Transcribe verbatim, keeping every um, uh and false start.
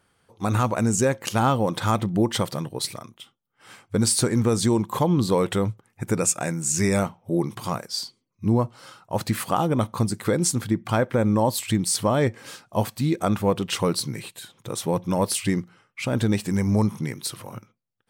Man habe eine sehr klare und harte Botschaft an Russland. Wenn es zur Invasion kommen sollte, hätte das einen sehr hohen Preis. Nur auf die Frage nach Konsequenzen für die Pipeline Nord Stream zwei, auf die antwortet Scholz nicht. Das Wort Nord Stream scheint er nicht in den Mund nehmen zu wollen.